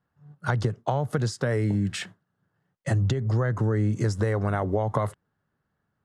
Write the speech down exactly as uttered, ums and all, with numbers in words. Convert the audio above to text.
I get off of the stage and Dick Gregory is there when I walk off.